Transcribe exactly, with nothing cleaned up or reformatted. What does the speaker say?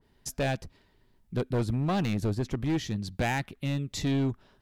that th- those monies, those distributions back into